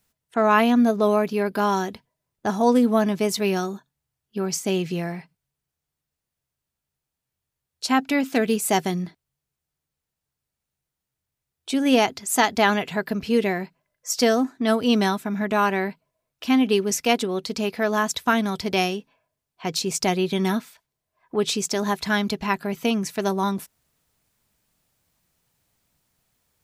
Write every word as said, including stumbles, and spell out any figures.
For I am the Lord your God, the Holy One of Israel, your Savior. Chapter thirty-seven. Juliet sat down at her computer. Still no email from her daughter. Kennedy was scheduled to take her last final today. Had she studied enough? Would she still have time to pack her things for the long